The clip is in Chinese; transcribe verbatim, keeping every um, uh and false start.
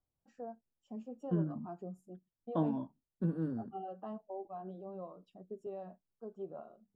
是全世界的文嗯化中心，因为哦嗯嗯呃，大英博物馆里拥有全世界各地的